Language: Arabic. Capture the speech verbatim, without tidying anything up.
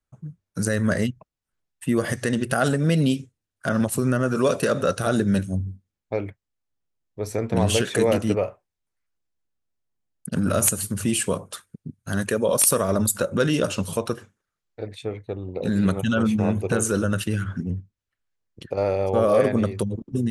زي ما ايه، في واحد تاني بيتعلم مني، انا المفروض ان انا دلوقتي ابدا اتعلم منهم، حلو. بس انت ما من عندكش الشركه وقت الجديده. بقى. للاسف مفيش وقت. انا كده باثر على مستقبلي عشان خاطر الشركة القديمة المكانه مش مقدرة. الممتازه اللي انا فيها حاليا. ده والله فارجو انك يعني تمر